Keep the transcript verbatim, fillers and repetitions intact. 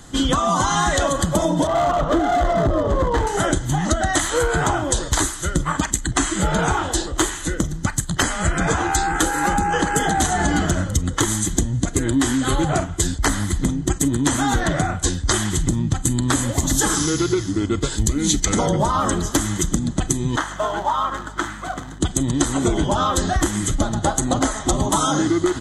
Ohio. Oh, Warren. Oh, Warren. Oh, Warren.